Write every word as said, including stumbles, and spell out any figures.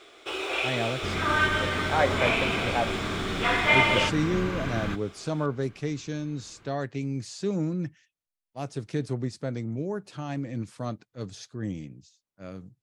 Hi, Alex. Hi, Craig. Thanks for having me. Good to see you. And with summer vacations starting soon, lots of kids will be spending more time in front of screens. Uh,